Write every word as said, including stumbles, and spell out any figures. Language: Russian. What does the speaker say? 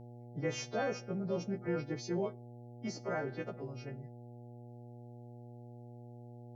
Я считаю, что мы должны прежде всего исправить это положение.